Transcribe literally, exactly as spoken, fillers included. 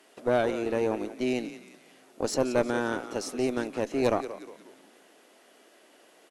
واتباعه إلى يوم الدين، وسلم تسليما كثيرا.